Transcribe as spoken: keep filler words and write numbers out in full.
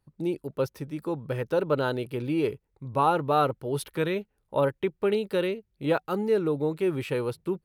अपनी उपस्थिति को बेहतर बनाने के लिए बार बार पोस्ट करें और टिप्पणी करें या अन्य लोगों के विषय वस्तु